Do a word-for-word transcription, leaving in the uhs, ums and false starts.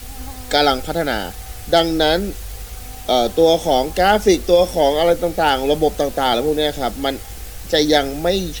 กำลังพัฒนาดังนั้นตัวของกราฟิกตัวของอะไรต่างๆระบบต่างๆแล้วพวกนี้ครับมันจะยังไม่